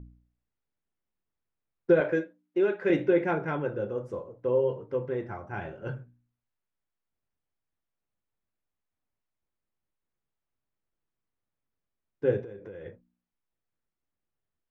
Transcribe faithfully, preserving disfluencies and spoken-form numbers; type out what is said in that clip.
对啊，可因为可以对抗他们的都走都都被淘汰了。对对对，